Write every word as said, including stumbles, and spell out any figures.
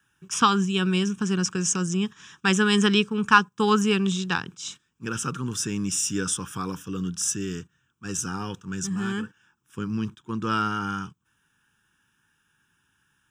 sozinha mesmo, fazendo as coisas sozinha. Mais ou menos ali com quatorze anos de idade. Engraçado quando você inicia a sua fala falando de ser mais alta, mais uhum. magra. Foi muito quando a...